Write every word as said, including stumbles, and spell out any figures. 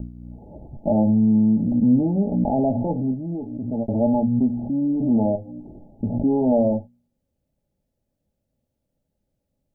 Euh, mais à la fois, je me dis, est-ce que ça va vraiment être possible? Est-ce que... Euh,